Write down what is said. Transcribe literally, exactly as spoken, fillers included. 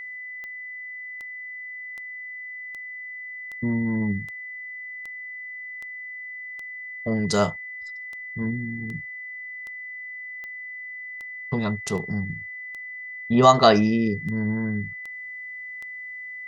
음, 공자. 음, 동양 쪽. 음. 이완과 이. 음,